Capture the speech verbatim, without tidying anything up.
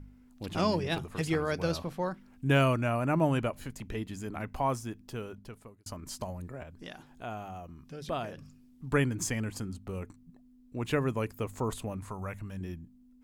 Which oh, I'm yeah. Have you read well. those before? No, no. And I'm only about fifty pages in. I paused it to, to focus on Stalingrad. Yeah. Um, those but are good. Brandon Sanderson's book, whichever, like the first one for recommended